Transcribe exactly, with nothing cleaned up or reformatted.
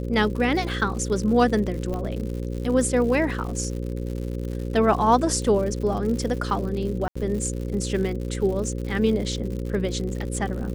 Now Granite House was more than their dwelling. It was their warehouse. There were all the stores belonging to the colony, weapons, instrument, tools, ammunition, provisions, et cetera.